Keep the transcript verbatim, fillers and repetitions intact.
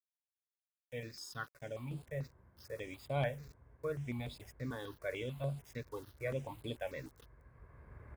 El Saccharomyces cerevisiae fue el primer sistema de eucariotas secuenciado completamente.